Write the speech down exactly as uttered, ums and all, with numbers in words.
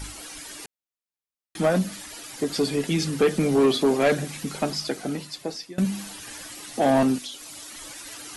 Ich meine, gibt es das wie Riesenbecken, wo du so reinhüpfen kannst, da kann nichts passieren. Und